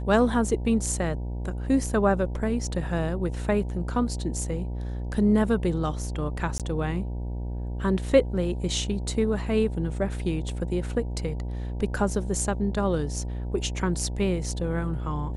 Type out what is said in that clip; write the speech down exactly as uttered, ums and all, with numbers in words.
Well has it been said that whosoever prays to her with faith and constancy can never be lost or cast away. And fitly is she too a haven of refuge for the afflicted, because of the seven dollars which transpierced her own heart.